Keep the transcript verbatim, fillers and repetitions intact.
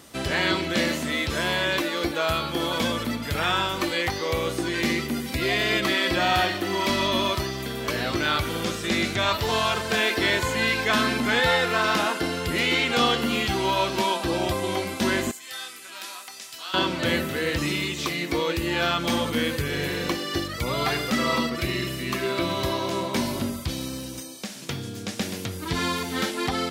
È un desiderio d'amor grande così, viene dal cuore, è una musica forte che si canterà in ogni luogo, ovunque si andrà. Mamme felici vogliamo vedere coi propri fiori.